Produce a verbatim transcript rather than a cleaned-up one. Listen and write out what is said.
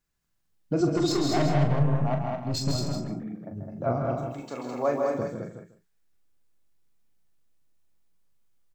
لازم تفصل عنها، مش تسمع يعني لا الكمبيوتر والموبايل.